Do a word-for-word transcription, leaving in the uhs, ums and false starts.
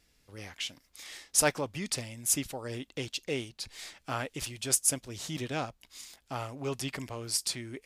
reaction. Cyclobutane, C four H eight, uh, if you just simply heat it up, uh, will decompose to